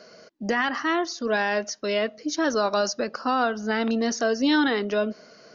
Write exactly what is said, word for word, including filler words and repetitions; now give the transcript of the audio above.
در هر صورت باید پیش از آغاز به کار زمینه سازی آن انجام شود.